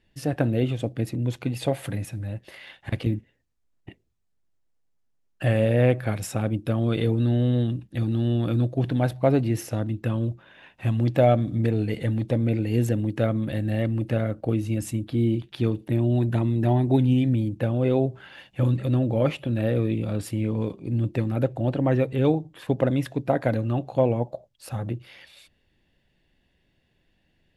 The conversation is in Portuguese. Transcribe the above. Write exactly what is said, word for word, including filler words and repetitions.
Sertanejo, eu só penso em música de sofrência, né? Aquele É, cara, sabe? Então eu não, eu não, eu não curto mais por causa disso, sabe? Então é muita, mele, é muita beleza, é muita, é, né, muita coisinha assim que, que eu tenho, dá, dá uma agonia em mim. Então eu, eu, eu não gosto, né? Eu, assim, eu não tenho nada contra, mas eu, eu se for pra mim escutar, cara, eu não coloco, sabe?